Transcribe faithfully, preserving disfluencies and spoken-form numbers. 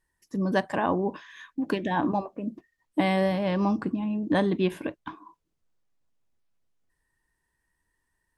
في المذاكرة و- وكده ممكن. آه، ممكن يعني ده اللي بيفرق.